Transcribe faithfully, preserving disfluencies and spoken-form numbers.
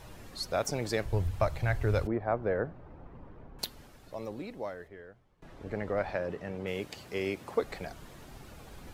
So that's an example of butt connector that we have there. So on the lead wire here, we're going to go ahead and make a quick connect.